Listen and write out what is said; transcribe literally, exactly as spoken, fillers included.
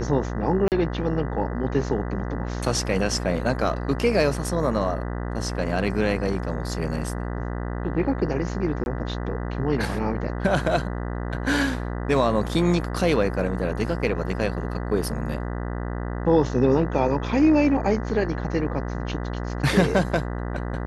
そうですね。あんぐらいが一番なんかモテそうって思ってます。確かに確かに。なんか、受けが良さそうなのは、確かにあれぐらいがいいかもしれないですね。でかくなりすぎるとなんかちょっとキモいのかなみたいな。でもあの筋肉界隈から見たらでかければでかいほどかっこいいですもんね。そうですね。でもなんかあの界隈のあいつらに勝てるかってちょっときつくて。